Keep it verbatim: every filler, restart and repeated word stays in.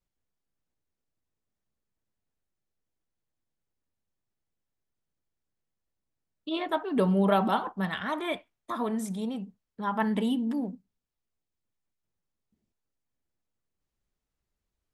Iya, tapi udah murah banget. Mana ada tahun segini delapan ribu.